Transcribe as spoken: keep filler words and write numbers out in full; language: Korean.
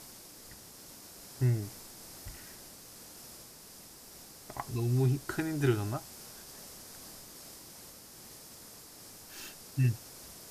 음. 아, 너무 힘- 큰 힌트를 줬나? 음.